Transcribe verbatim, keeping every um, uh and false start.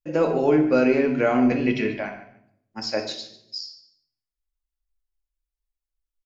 The old burial ground in Littleton, Massachusetts.